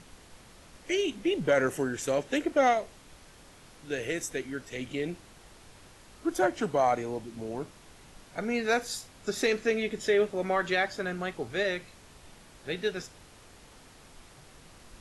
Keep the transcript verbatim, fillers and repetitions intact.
be be better for yourself. Think about the hits that you're taking. Protect your body a little bit more. I mean, that's the same thing you could say with Lamar Jackson and Michael Vick. They did this.